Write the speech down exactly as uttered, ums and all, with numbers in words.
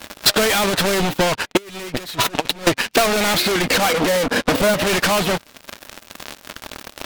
Great Albert Waving for Eden League disrespectful to me. That was an absolutely cracking game. The fair play to Cosmo.